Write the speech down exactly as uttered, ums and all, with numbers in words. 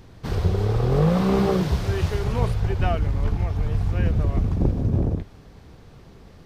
Еще и нос придавлен, возможно, из-за этого